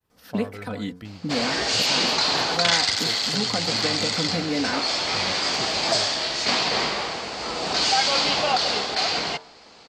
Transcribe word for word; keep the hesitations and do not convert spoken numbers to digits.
Flick K I. Ja, aber so konsequent der Companion ab.